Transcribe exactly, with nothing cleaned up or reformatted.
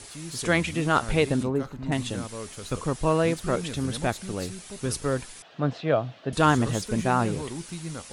The stranger did not pay them the least attention, but Cropole approached him respectfully, whispered, "Monsieur, the diamond has been valued."